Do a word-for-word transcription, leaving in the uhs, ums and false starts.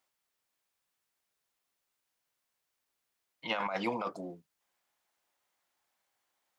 อย่ามายุ่งกับกู